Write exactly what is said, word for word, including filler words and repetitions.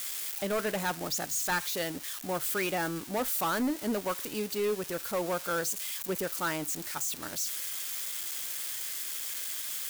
in order to have more satisfaction, more freedom, more fun in the work that you do with your coworkers, with your clients and customers.